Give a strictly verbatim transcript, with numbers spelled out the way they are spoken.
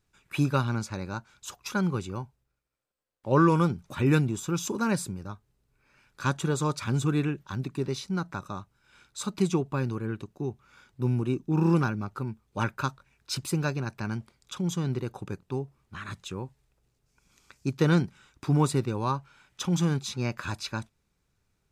귀가하는 사례가 속출한 거지요. 언론은 관련 뉴스를 쏟아냈습니다. 가출해서 잔소리를 안 듣게 돼 신났다가 서태지 오빠의 노래를 듣고 눈물이 우르르 날 만큼 왈칵 집 생각이 났다는 청소년들의 고백도 많았죠. 이때는 부모 세대와 청소년층의 가치가